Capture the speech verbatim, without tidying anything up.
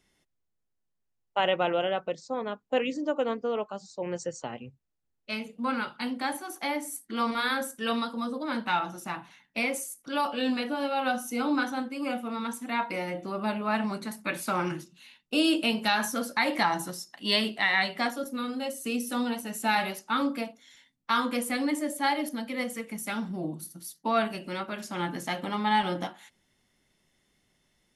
para evaluar a la persona, pero yo siento que no en todos los casos son necesarios. Es, bueno, en casos es lo más, lo más, como tú comentabas, o sea, es lo, el método de evaluación más antiguo y la forma más rápida de tú evaluar muchas personas. Y en casos, hay casos, y hay, hay casos donde sí son necesarios, aunque, aunque sean necesarios, no quiere decir que sean justos, porque que una persona te saque una mala nota